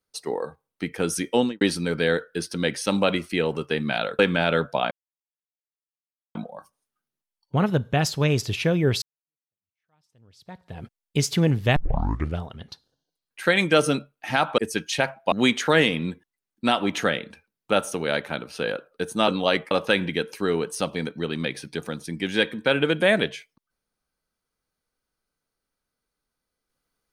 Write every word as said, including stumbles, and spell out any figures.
store, because the only reason they're there is to make somebody feel that they matter. They matter, buy more. One of the best ways to show your trust and respect them is to invest in development. Training doesn't happen. It's a checkbox. We train, not we trained. That's the way I kind of say it. It's not like a thing to get through. It's something that really makes a difference and gives you that competitive advantage.